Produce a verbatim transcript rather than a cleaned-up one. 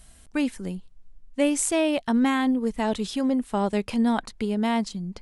Briefly, they say a man without a human father cannot be imagined.